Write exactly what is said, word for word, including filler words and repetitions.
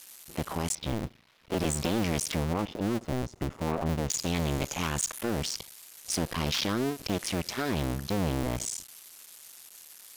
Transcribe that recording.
The question. It is dangerous to rush answers before understanding the task first, so Kaisheng takes her time doing this.